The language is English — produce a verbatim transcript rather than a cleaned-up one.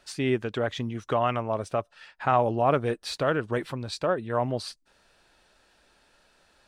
see the direction you've gone on a lot of stuff, how a lot of it started right from the start. You're almost